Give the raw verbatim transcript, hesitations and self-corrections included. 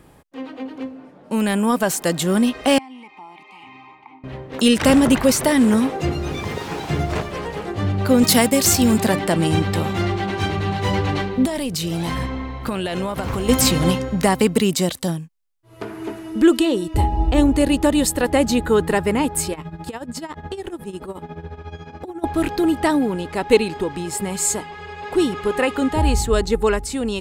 Una nuova stagione è alle porte. Il tema di quest'anno? Concedersi un trattamento. Da regina, con la nuova collezione Dave Bridgerton. Blue Gate è un territorio strategico tra Venezia, Chioggia e Rovigo. Un'opportunità unica per il tuo business. Qui potrai contare su agevolazioni